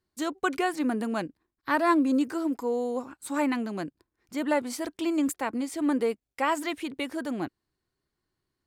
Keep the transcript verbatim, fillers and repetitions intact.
जोबोद गाज्रि मोनदोंमोन आरो आं बिनि गोहोमखौ सहायनांदोंमोन जेब्ला बिसोर क्लिनिं स्टाफनि सोमोन्दै गाज्रि फिडबेक होदोंमोन।